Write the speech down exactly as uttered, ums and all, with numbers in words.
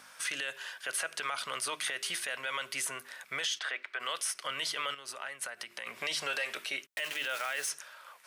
viele Rezepte machen und so kreativ werden, wenn man diesen Mischtrick benutzt und nicht immer nur so einseitig denkt. Nicht nur denkt, okay, entweder Reis